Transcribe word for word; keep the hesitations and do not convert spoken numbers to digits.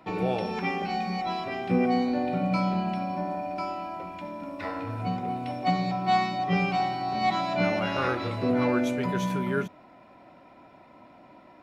Whoa. Now I heard the Howard speakers two years ago.